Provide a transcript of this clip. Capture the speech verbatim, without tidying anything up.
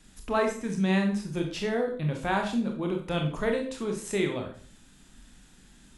spliced his man to the chair in a fashion that would have done credit to a sailor.